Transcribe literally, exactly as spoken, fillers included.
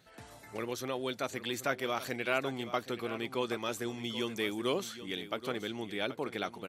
Bueno, pues una vuelta ciclista que va a generar un impacto económico de más de un millón de euros y el impacto a nivel mundial porque la cooperación